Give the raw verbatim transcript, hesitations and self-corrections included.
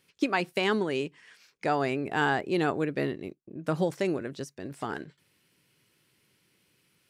keep my family going, uh, you know, it would have been, the whole thing would have just been fun.